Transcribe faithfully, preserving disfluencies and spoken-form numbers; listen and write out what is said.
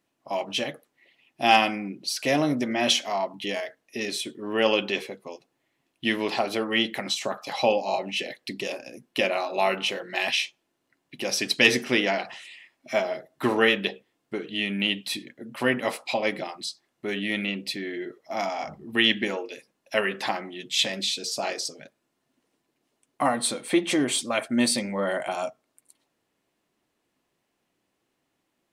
object, and scaling the mesh object is really difficult. You will have to reconstruct the whole object to get get a larger mesh, because it's basically a, a grid, but you need to a grid of polygons, but you need to uh, rebuild it every time you change the size of it. Alright, so features left missing were uh,